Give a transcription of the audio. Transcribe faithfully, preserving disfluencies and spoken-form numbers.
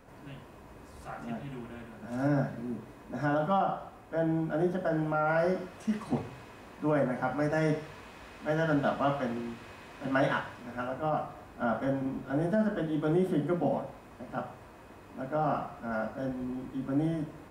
สาธิตให้ดูได้ด้วยอ่านะฮะแล้วก็เป็นอันนี้จะเป็นไม้ที่ขุดด้วยนะครับไม่ได้ไม่ได้เป็นแบบว่าเป็นเป็นไม้อัดนะฮะแล้วก็อ่าเป็นอันนี้น่าจะเป็น Ebony Fingerboard นะครับแล้วก็อ่าเป็น Ebony